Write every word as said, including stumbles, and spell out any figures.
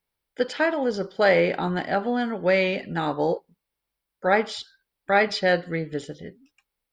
The title is a play on the Evelyn Waugh novel "Brideshead Revisited".